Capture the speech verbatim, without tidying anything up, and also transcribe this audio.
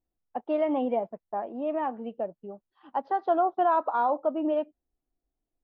अकेले नहीं रह सकता, ये मैं अग्री करती हूँ। अच्छा चलो फिर आप आओ कभी मेरे।